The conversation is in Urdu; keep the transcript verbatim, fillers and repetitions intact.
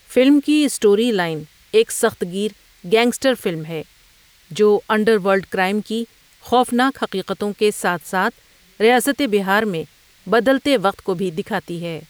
فلم کی اسٹوری لائن ایک سخت گیر گینگسٹر فلم ہے جو انڈر ورلڈ کرائم کی خوفناک حقیقتوں کے ساتھ ساتھ ریاست بہار میں بدلتے وقت کو بھی دکھاتی ہے۔